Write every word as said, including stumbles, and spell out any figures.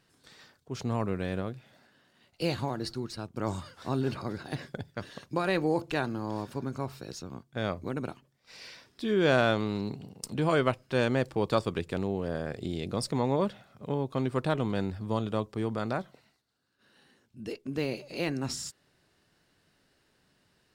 Hvordan har du det i dag? Jeg har det stort sett bra, alle dager. Bare jeg er våken og får meg kaffe, så ja. Går det bra. Du, eh, du har jo vært med på Teaterfabrikken nå eh, i ganske mange år, og kan du fortelle om en vanlig dag på jobben der? Det, det er nesten